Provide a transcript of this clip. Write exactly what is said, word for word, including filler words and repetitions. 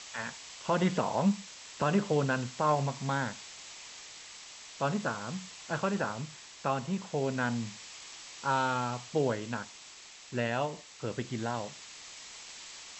อ่ะข้อที่สองตอนที่โคนันเศร้ามากๆตอนที่สามอ่ะข้อที่สามตอนที่โคนันอ่าป่วยหนักแล้วเผลอไปกินเหล้า